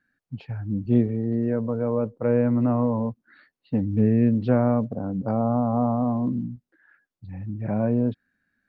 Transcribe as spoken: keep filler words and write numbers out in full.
Jangiriya Bhagavat Premano Shimbidja Pradam Jaya